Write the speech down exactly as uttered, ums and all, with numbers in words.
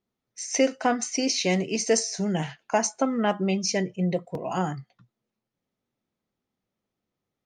Circumcision is a sunnah custom not mentioned in the Quran.